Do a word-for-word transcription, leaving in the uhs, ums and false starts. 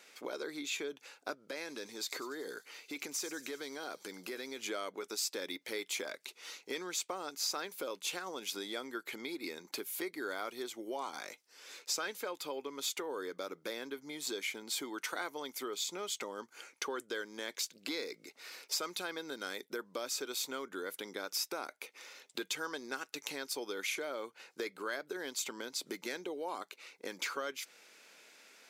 whether he should abandon his career. He considered giving up and getting a job with a steady paycheck. In response, Seinfeld challenged the younger comedian to figure out his why. Seinfeld told him a story about a band of musicians who were traveling through a snowstorm toward their next gig. Sometime in the night, their bus hit a snowdrift and got stuck. Determined not to cancel their show, they grabbed their instruments, began to walk, and trudged